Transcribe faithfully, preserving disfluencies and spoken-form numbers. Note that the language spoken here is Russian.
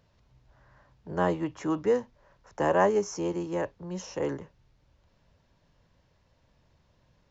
на ютубе вторая серия мишель